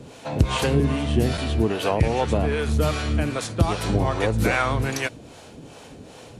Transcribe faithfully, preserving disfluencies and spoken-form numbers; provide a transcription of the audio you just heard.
Chevy Chase is what it's all about. Is up and the stock market's down and you